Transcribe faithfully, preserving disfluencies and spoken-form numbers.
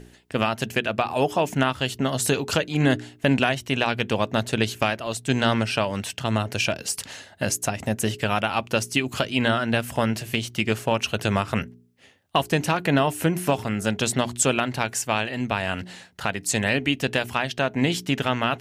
Gewartet wird aber auch auf Nachrichten aus der Ukraine, wenngleich die Lage dort natürlich weitaus dynamischer und dramatischer ist. Es zeichnet sich gerade ab, dass die Ukrainer an der Front wichtige Fortschritte machen. Auf den Tag genau fünf Wochen sind es noch zur Landtagswahl in Bayern. Traditionell bietet der Freistaat nicht die dramatische